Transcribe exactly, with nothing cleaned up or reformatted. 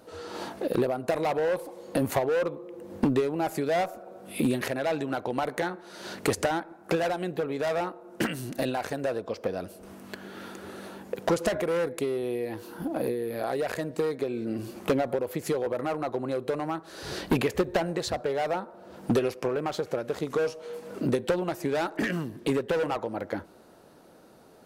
levantar la voz en favor de una ciudad y en general de una comarca que está claramente olvidada en la agenda de Cospedal. Cuesta creer que eh, haya gente que tenga por oficio gobernar una comunidad autónoma y que esté tan desapegada de los problemas estratégicos de toda una ciudad y de toda una comarca.